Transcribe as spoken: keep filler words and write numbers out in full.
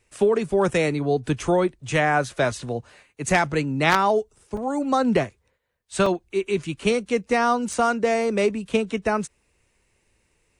forty-fourth Annual Detroit Jazz Festival. It's happening now through Monday. So if you can't get down Sunday, maybe you can't get down